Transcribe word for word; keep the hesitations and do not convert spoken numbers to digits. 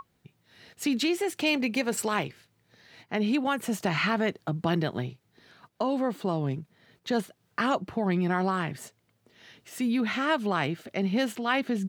See, Jesus came to give us life, and he wants us to have it abundantly, overflowing, just outpouring in our lives. See, you have life, and his life is